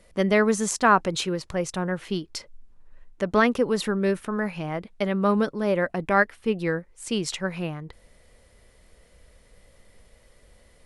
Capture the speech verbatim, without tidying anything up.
Then there was a stop and she was placed on her feet. The blanket was removed from her head, and a moment later a dark figure seized her hand.